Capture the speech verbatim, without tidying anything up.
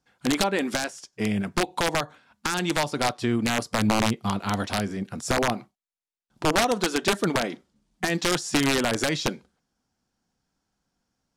And you got to invest in a book cover, and you've also got to now spend money on advertising and so on. But what if there's a different way? Enter serialization.